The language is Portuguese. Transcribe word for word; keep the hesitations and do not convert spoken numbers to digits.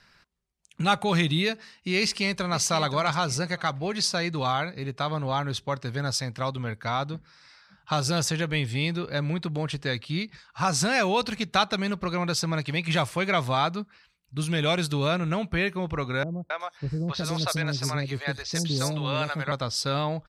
na correria, e eis que entra na sala agora Razan, que acabou de sair do ar. Ele estava no ar no Sport T V, na Central do Mercado. Razan, seja bem-vindo, é muito bom te ter aqui. Razan é outro que tá também no programa da semana que vem, que já foi gravado, dos melhores do ano. Não percam o programa. Vocês vão, Vocês vão saber na semana que vem a decepção do ano, a melhor contratação,